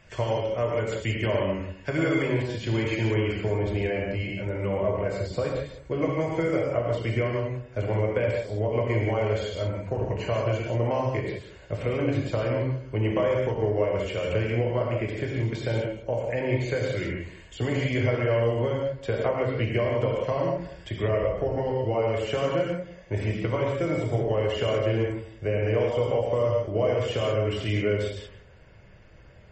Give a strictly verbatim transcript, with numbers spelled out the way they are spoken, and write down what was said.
called Outlets Be Gone. Have you ever been in a situation where your phone is near empty and there are no outlets in sight? Well, look no further. Outlets Be Gone has one of the best looking wireless and portable chargers on the market. And for a limited time, when you buy a portable wireless charger, you automatically get fifteen percent off any accessory. So make sure you hurry on over to outlets be gone dot com to grab a portable wireless charger. And if your device doesn't support wireless charging, then they also offer wireless charger receivers